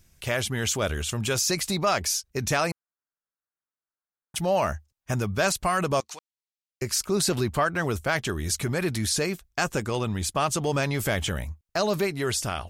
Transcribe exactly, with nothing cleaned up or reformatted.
Cashmere sweaters from just sixty bucks. Italian much more. And the best part about exclusively partner with factories committed to safe, ethical, and responsible manufacturing. Elevate your style